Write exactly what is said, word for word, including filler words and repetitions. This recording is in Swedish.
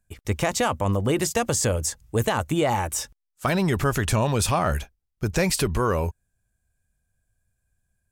to catch up on the latest episodes without the ads. Finding your perfect home was hard, but thanks to Burrow,